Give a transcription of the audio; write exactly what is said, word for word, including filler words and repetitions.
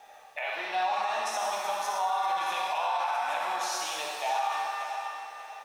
Every now and then something comes along and you think, oh, I've never seen it that